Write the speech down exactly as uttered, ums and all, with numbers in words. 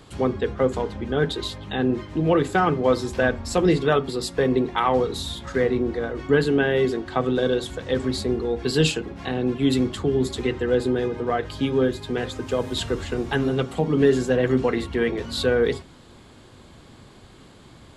want their profile to be noticed. And what we found was is that some of these developers are spending hours creating uh, resumes and cover letters for every single position and using tools to get their resume with the right keywords to match the job description. And then the problem is, is that everybody's doing it. So it's